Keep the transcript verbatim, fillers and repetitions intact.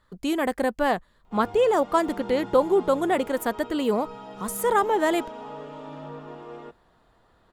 சுத்தியும் நடக்கறப்ப, மத்தியில உட்காந்துக்கிட்டு டொங்கு டொங்குன்னு அடிக்கிற சத்தத்துலயும் அசராம வேலை